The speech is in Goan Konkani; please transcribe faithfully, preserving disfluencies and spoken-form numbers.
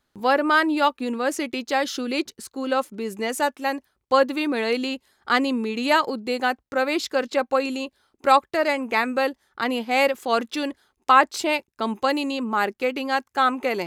वर्मान यॉर्क युनिव्हर्सिटीच्या शुलिच स्कूल ऑफ बिझनेसांतल्यान पदवी मेळयली आनी मिडिया उद्देगांत प्रवेश करचे पयलीं प्रॉक्टर अँड गॅम्बल आनी हेर फॉर्च्यून पांचशें कंपनींनी मार्केटिंगांत काम केलें.